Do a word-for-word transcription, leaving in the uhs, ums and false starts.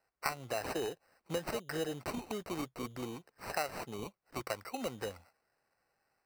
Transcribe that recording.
आं दासो मोनसे गोरोन्थि इउटिलिटि बिल चार्जनि रिफान्डखौ मोनदों।